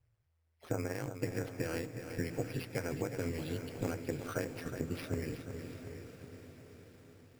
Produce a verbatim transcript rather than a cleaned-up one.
Sa mère, exaspérée, lui confisqua la boîte à musique dans laquelle Fred s'était dissimulé.